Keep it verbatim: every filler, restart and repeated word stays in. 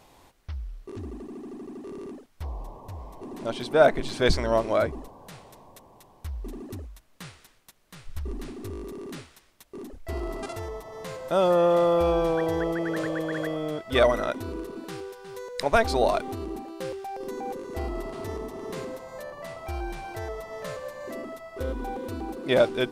Now she's back, and she's facing the wrong way. Uh, yeah, why not? Well, thanks a lot. Yeah, it,